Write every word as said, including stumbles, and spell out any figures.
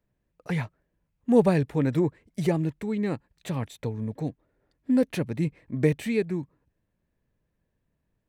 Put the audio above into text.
ꯑꯌꯥ! Mobile phone ꯑꯗꯨ ꯌꯥꯝꯅ ꯇꯣꯏꯅ ꯆꯥꯔꯖ ꯇꯧꯔꯨꯅꯨꯀꯣ, ꯅꯠꯇ꯭ꯔꯕꯗꯤ ꯕꯦꯇ꯭ꯔꯤ ꯑꯗꯨ